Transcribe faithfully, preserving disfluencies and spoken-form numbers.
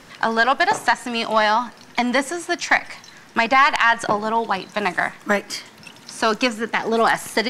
a little bit of sesame oil, and this is the trick. My dad adds a little white vinegar. Right. So it gives it that little acidity.